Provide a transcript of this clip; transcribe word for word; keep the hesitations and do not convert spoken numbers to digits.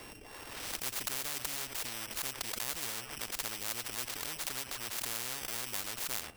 It's a great idea to sync the audio that's coming out of the virtual instrument to a stereo or mono sound.